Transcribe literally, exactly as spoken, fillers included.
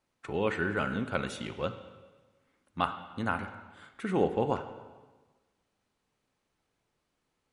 着实让人看了喜欢。妈，您拿着，这是我婆婆。